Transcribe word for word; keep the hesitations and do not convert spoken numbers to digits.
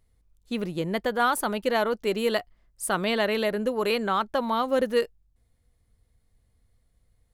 இவர் என்னத்த தான் சமைக்கிறாரோ தெரியல, சமையலறையில இருந்து ஒரே நாத்தமா வருது.